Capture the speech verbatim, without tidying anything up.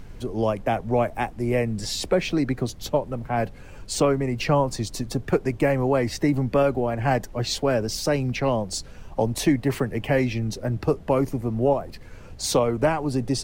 like that right at the end, especially because Tottenham had so many chances to, to put the game away. Steven Bergwijn had, I swear, the same chance on two different occasions and put both of them wide. So that was a dis-